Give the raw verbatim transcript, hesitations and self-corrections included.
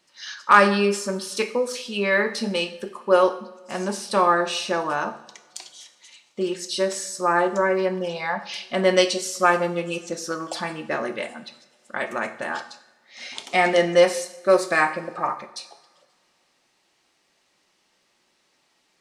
I used some stickles here to make the quilt and the stars show up. These just slide right in there, and then they just slide underneath this little tiny belly band, right like that. And then this goes back in the pocket.